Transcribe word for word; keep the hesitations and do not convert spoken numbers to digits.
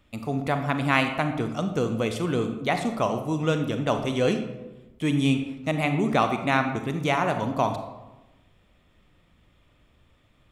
hai không hai hai tăng trưởng ấn tượng về số lượng, giá xuất khẩu vươn lên dẫn đầu thế giới. Tuy nhiên, ngành hàng lúa gạo Việt Nam được đánh giá là vẫn còn